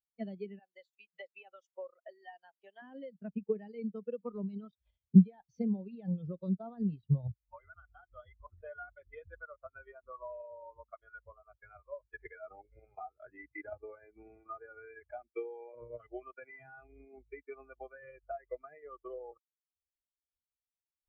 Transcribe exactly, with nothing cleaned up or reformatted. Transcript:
de ayer eran desviados por la Nacional, el tráfico era lento, pero por lo menos ya se movían, nos lo contaba el mismo. Hoy van andando, ahí corte la A P siete, pero están desviando los, los camiones por la Nacional dos, que se quedaron mal, allí tirados en un área de descanso. Algunos tenían un sitio donde poder estar y comer y otros